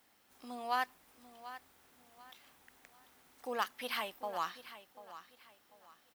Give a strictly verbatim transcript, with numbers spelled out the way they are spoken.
มึงว่ามึงว่ากูรักพี่ไทยปะวะ